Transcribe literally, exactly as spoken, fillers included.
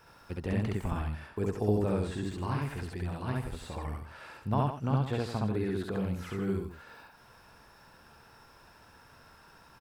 identifying with all those whose life has been a life of sorrow, not, not just somebody who's going through